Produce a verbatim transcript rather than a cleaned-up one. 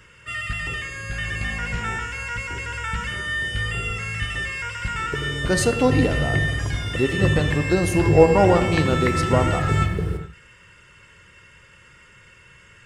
Căsătoria, dar devine pentru dânsul o nouă mină de exploatat.